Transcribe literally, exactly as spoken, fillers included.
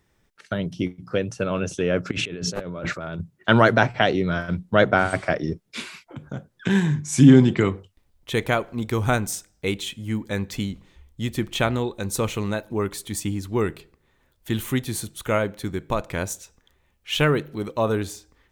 Thank you, Quinton. Honestly, I appreciate it so much, man. And right back at you, man. Right back at you. See you, Nico. Check out Nico Hunt, H U N T, YouTube channel and social networks to see his work. Feel free to subscribe to the podcast, share it with others